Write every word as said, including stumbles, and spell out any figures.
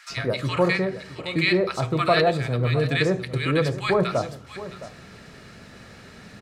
Mira, y Jorge, y que hace un par de años, en el dos mil veintitrés, estuvieron expuestas